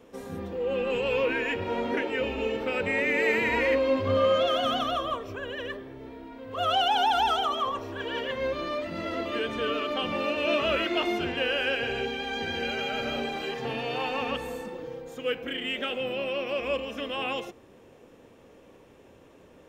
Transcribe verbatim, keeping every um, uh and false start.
Приговор узнал.